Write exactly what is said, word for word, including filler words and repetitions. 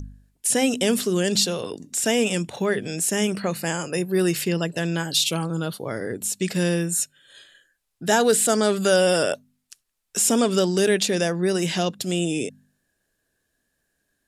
saying influential, saying important, saying profound, they really feel like they're not strong enough words, because that was some of the some of the literature that really helped me